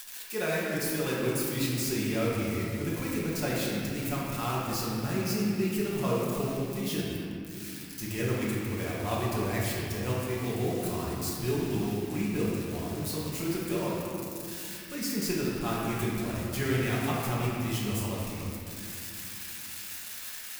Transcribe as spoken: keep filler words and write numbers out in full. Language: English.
G'day, it's Phil Edwards, Vision C E O here, with a quick invitation to become part of this amazing beacon of hope called Vision. Together we can put our love into action to help people of all kinds build or rebuild their lives on the truth of God. Please consider the part you can play during our upcoming Visionology.